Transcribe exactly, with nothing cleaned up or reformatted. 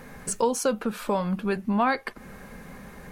has also performed with Mark